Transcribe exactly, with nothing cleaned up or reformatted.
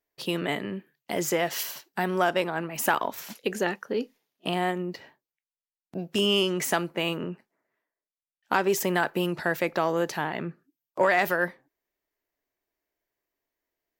human as if I'm loving on myself. Exactly. And being something, obviously not being perfect all the time or ever.